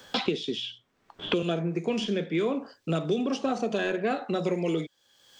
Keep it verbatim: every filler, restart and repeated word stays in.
άσκησης των αρνητικών συνεπειών να μπουν μπροστά αυτά τα έργα, να δρομολογήσουν